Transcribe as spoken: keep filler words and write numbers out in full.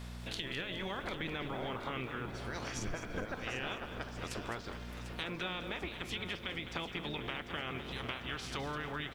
Thank you. Yeah, you are going to be number one hundred. Really? Yeah. That's impressive. And uh, maybe if you could just maybe tell people a little background about your story, where you